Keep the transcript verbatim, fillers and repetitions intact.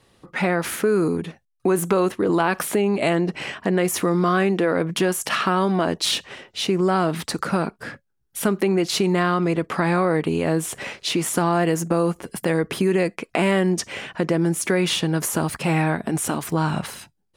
prepare food was both relaxing and a nice reminder of just how much she loved to cook, something that she now made a priority as she saw it as both therapeutic and a demonstration of self-care and self-love.